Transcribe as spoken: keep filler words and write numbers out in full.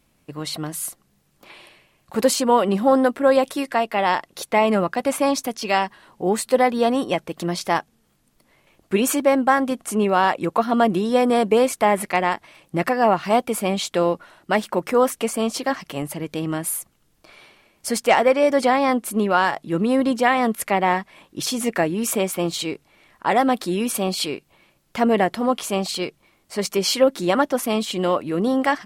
迎合します。今年も日本のプロ野球界から期待の若手選手たちがオーストラリアにやってきました。ブリスベンバンディッツには横浜 ディーエヌエー ベイスターズから中川颯選手と真彦恭介選手が派遣されています。そしてアデレードジャイアンツには読売ジャイアンツから石塚雄星選手、荒牧優選手、田村智樹選手、そして白木大和選手のよにんが派